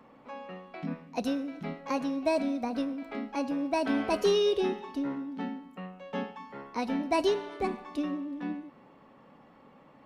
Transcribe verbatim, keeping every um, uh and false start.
A do, a do ba do ba do, a do ba do ba do do do, a do ba do ba do.